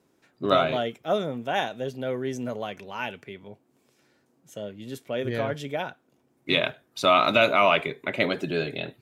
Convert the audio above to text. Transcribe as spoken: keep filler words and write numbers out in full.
Right. But, like, other than that, there's no reason to, like, lie to people. So you just play the yeah. cards you got. Yeah. So I, that, I like it. I can't wait to do it again.